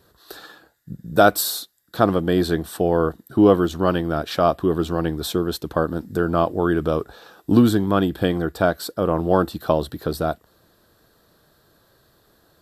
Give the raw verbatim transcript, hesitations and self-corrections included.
That's kind of amazing for whoever's running that shop, whoever's running the service department. They're not worried about losing money paying their techs out on warranty calls because that